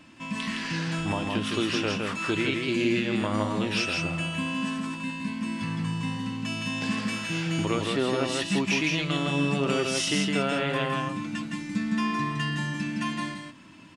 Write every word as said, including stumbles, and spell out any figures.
Мать, услышав крики малыша, бросилась в пучину, рассекая